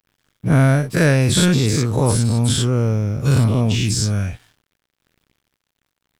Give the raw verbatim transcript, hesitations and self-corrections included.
那在升级这个过程中，除了二场动武器之外，